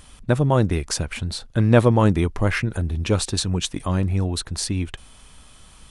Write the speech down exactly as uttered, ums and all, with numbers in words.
Never mind the exceptions, and never mind the oppression and injustice in which the Iron Heel was conceived.